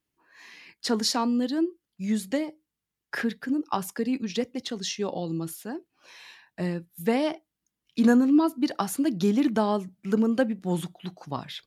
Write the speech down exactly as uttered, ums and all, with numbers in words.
Çalışanların yüzde kırkının asgari ücretle çalışıyor olması e, ve inanılmaz bir aslında gelir dağılımında bir bozukluk var.